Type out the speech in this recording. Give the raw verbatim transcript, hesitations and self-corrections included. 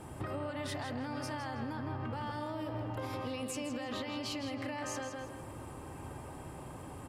Куришь одну за одну, балуют ли тебя женщины красотой?